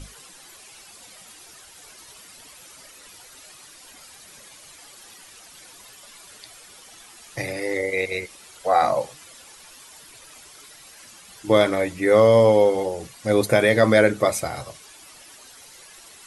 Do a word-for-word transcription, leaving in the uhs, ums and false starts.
Eh, wow. Bueno, yo me gustaría cambiar el pasado.